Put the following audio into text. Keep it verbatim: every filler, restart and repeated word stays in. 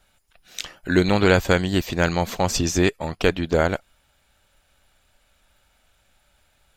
Le nom de la famille est finalement francisé en Cadudal.